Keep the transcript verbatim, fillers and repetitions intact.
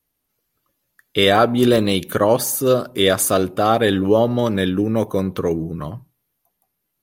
È abile nei cross e a saltare l'uomo nell'uno contro uno.